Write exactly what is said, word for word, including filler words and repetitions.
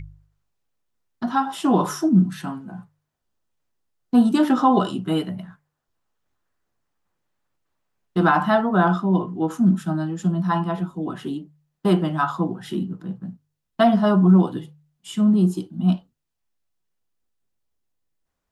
那他是我父母生的，那一定是和我一辈的呀，对吧？他如果要和我我父母生的，就说明他应该是和我是一辈分上和我是一个辈分，但是他又不是我的兄弟姐妹。